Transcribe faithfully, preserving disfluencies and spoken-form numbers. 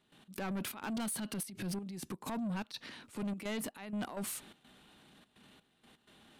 damit veranlasst hat, dass die Person, die es bekommen hat, von dem Geld einen auf